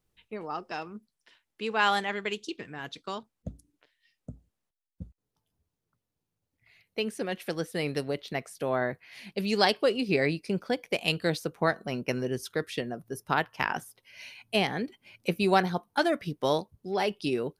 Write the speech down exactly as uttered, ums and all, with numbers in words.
You're welcome. Be well, and everybody keep it magical. Thanks so much for listening to Witch Next Door. If you like what you hear, you can click the Anchor support link in the description of this podcast. And if you want to help other people like you